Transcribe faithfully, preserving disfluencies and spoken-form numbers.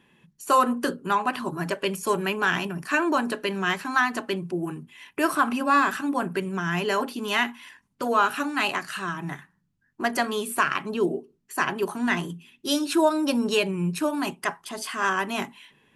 โซนตึกน้องประถมอาจจะเป็นโซนไม้ๆหน่อยข้างบนจะเป็นไม้ข้างล่างจะเป็นปูนด้วยความที่ว่าข้างบนเป็นไม้แล้วทีเนี้ยตัวข้างในอาคารน่ะมันจะมีสารอยู่สารอยู่ข้างในยิ่งช่วงเย็นๆช่วงไหนกลับช้าๆเนี่ย